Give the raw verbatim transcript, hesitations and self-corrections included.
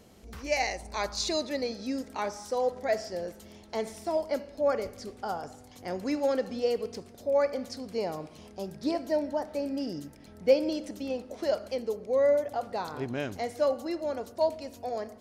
Yes, our children and youth are so precious and so important to us, and we want to be able to pour into them and give them what they need. They need to be equipped in the Word of God. Amen. And so we want to focus on